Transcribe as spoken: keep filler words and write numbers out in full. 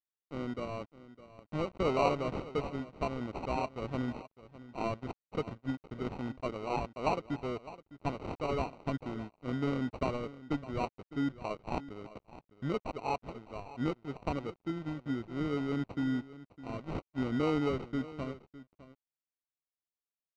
and uh, hopefully a lot of the Christians coming to stop the hunting, uh, just such a deep tradition, but a lot, a lot of people kind of start off hunting and then try to figure out the food part after it. And that's the opposite of that. And this is kind of a foodie who is really into, uh, just, you know, knowing where the food comes